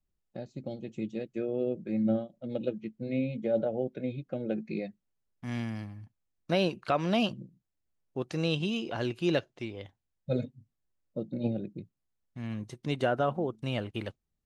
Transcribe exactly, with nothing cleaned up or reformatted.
ऐसी कौन सी चीज है जो बिना, मतलब जितनी ज्यादा हो उतनी ही कम लगती है? हम्म। नहीं, कम नहीं, उतनी ही हल्की लगती है। हल उतनी हल्की। हम्म, जितनी ज्यादा हो उतनी हल्की लगती